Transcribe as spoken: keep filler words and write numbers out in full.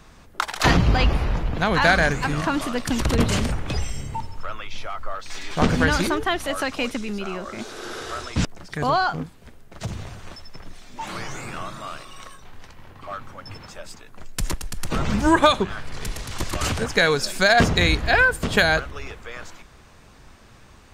Uh, like. Not with that I've, attitude. I've come to the conclusion. Friendly shock R C. Shock no, sometimes it's okay to be mediocre. Oh. U A V online. Hardpoint contested. Bro, this guy was fast A F, chat.